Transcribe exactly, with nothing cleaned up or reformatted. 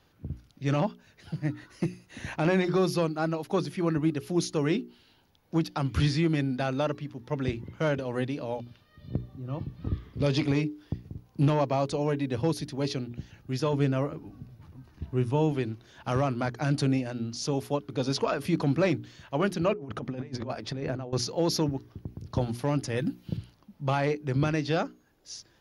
You know? And then it goes on. And of course, if you want to read the full story, which I'm presuming that a lot of people probably heard already, or, you know, logically know about already, the whole situation resolving, uh, revolving around Mark Anthony and so forth, because there's quite a few complaints. I went to Nollywood a couple of days ago, actually, and I was also confronted by the manager